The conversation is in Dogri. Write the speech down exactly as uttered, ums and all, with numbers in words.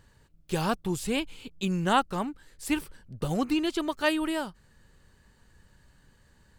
क्या तुसें इन्ना कम्म सिर्फ द'ऊं दिनें च मकाई ओड़ेआ ?